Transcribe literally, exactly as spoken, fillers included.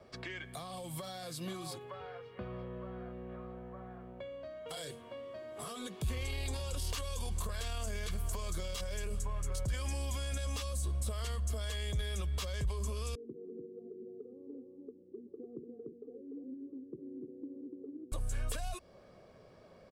Get it. All vibes music. Hey, I'm the king of the struggle, crown heavy, fuck a hater. Still moving that muscle, turn pain into paperhood.